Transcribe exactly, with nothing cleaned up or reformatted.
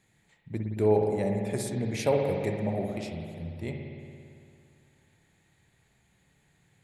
بده يعني تحس انه بشوكك قد ما هو خشن، فهمتي؟